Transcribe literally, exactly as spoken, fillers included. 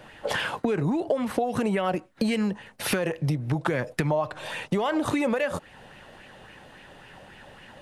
oor hoe om volgende jaar een vir die boeke te maak. Johan, goeiemiddag.